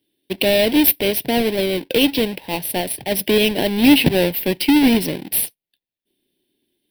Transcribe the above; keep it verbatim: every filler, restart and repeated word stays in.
regarded this baseball-related aging process as being unusual for two reasons.